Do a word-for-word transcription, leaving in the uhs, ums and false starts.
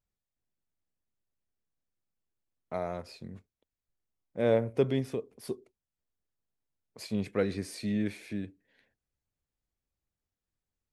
Ah, sim. É, também sou, sou... Sim, as praias de Recife.